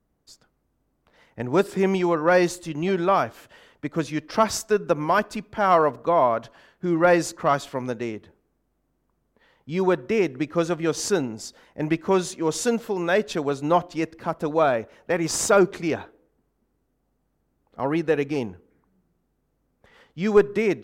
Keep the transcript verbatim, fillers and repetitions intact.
And with him you were raised to new life, because you trusted the mighty power of God who raised Christ from the dead. You were dead because of your sins, and because your sinful nature was not yet cut away. That is so clear. I'll read that again. You were dead